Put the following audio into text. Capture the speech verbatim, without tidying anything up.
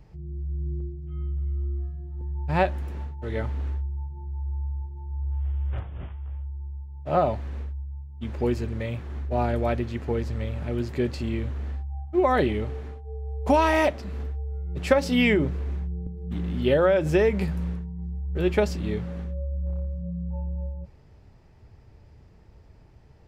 That. There we go. Oh. You poisoned me. Why? Why did you poison me? I was good to you. Who are you? Quiet! I trusted you. Yara Zig? Really trusted you.